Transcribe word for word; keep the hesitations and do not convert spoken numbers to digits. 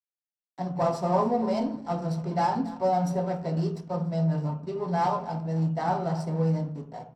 En qualsevol moment, els aspirants poden ser requerits pels membres del tribunal a acreditar la seva identitat.